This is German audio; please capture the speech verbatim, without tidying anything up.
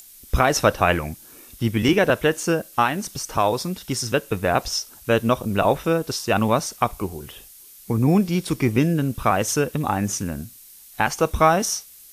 Preisverteilung. Die Beleger der Plätze eins bis tausend dieses Wettbewerbs werden noch im Laufe des Januars abgeholt. Und nun die zu gewinnenden Preise im Einzelnen. Erster Preis